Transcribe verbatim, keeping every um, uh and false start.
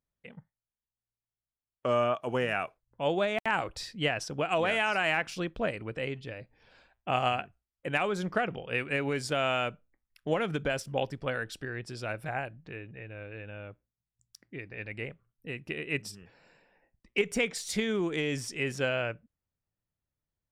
Uh, A Way Out. A Way Out, yes. A Way yes. Out I actually played with A J. Uh, and that was incredible. It, it was uh, one of the best multiplayer experiences I've had in, in a in a in, in a game. It it's mm-hmm. It Takes Two is is a